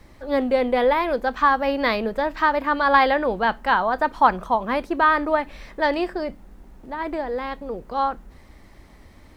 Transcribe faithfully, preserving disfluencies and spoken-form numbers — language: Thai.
เงินเดือนเดือนแรกหนูจะพาไปไหนหนูจะพาไปทำอะไรแล้วหนูแบบกะว่าจะผ่อนของให้ที่บ้านด้วยแล้วนี่คือได้เดือนแรกหนูก็